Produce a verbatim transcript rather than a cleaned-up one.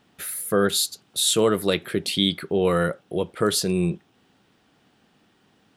first sort of like critique or what person